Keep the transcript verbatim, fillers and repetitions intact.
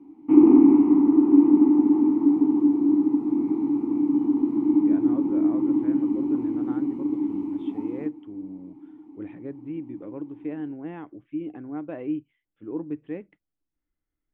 يعني عاوز عاوز افهمك برضو ان انا عندي برضو في المشايات و... والحاجات دي بيبقى برضو فيها انواع، وفي انواع بقى ايه في الاورب تراك.